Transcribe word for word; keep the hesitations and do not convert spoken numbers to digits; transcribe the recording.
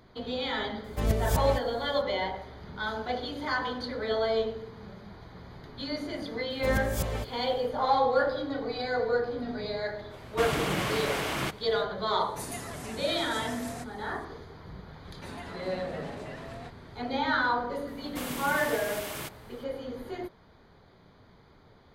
Again, as I hold it a little bit, um, but he's having to really use his rear. Okay, it's all working the rear, working the rear, working the rear. Get on the ball. Then, come on up. Good. And now, this is even harder because he sits